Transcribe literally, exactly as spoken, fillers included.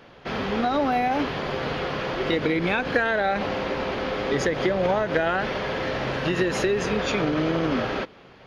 Não é. Quebrei minha cara. Esse aqui é um O H dezesseis vinte e um.